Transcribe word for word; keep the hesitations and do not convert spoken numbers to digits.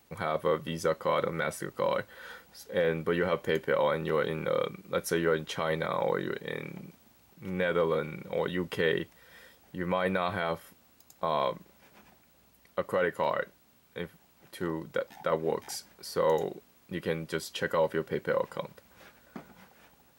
have a Visa card or MasterCard, and but you have PayPal, and you're in uh, let's say you're in China or you're in Netherlands or U K, you might not have um, a credit card if to that that works. So you can just check out your PayPal account.